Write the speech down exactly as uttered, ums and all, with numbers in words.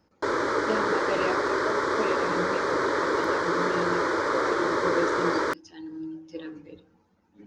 Ya magare yakorwa gukorera hamwe bagafatanya mu ntera, kuko ari bwo baziyongera cyane mu iterambere.